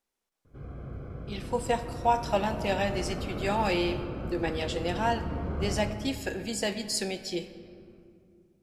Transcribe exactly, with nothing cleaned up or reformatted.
Il faut faire croître l'intérêt des étudiants et, de manière générale, des actifs vis-à-vis de ce métier.